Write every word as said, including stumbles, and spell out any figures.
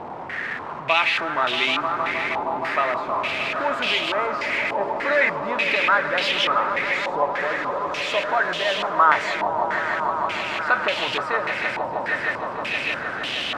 Baixa uma lei e fala só: curso de inglês é proibido ter mais de dez funcionários. Só pode, só pode dez no máximo. Sabe o que vai acontecer?